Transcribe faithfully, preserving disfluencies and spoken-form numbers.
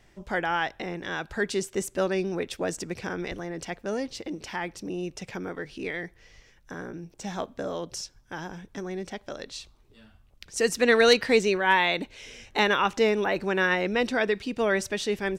Pardot and uh, purchased this building, which was to become Atlanta Tech Village, and tagged me to come over here um, to help build uh, Atlanta Tech Village. Yeah. So it's been a really crazy ride. And often, like when I mentor other people, or especially if I'm